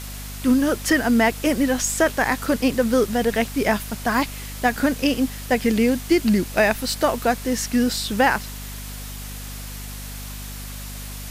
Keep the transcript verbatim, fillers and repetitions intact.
Du er nødt til at mærke ind i dig selv. Der er kun en, der ved, hvad det rigtige er for dig. Der er kun en, der kan leve dit liv, og jeg forstår godt, det er skide svært.